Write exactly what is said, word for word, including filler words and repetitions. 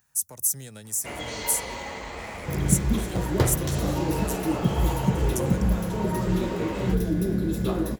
спортсмены, они соревнуются.